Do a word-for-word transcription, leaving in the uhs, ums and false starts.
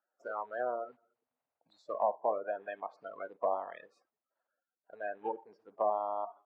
there on my own. Just thought, I'll follow them, they must know where the bar is. And then walked into the bar,